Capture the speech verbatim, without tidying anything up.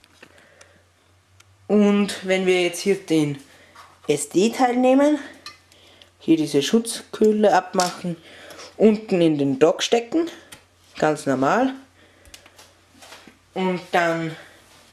Und wenn wir jetzt hier den S D-Teil nehmen, hier diese Schutzkühle abmachen, unten in den Dock stecken, ganz normal. Und dann